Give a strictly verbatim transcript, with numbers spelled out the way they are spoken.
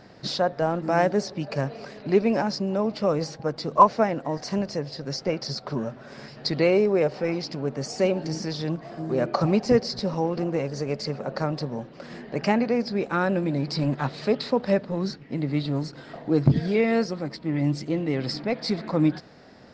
shut down by the Speaker, leaving us no choice but to offer an alternative to the status quo. Today, we are faced with the same decision. We are committed to holding the executive accountable. The candidates we are nominating are fit-for-purpose individuals with years of experience in their respective committees.